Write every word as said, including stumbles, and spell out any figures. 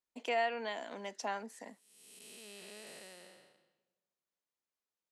Hay que dar una, una chance.